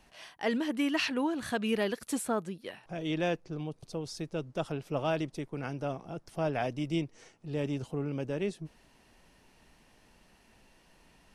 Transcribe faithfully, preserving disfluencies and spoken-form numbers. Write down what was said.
المهدي لحلو الخبير الاقتصادي. عائلات المتوسطة الدخل في الغالب تيكون عندها أطفال عديدين اللي غادي يدخلوا للمدارس.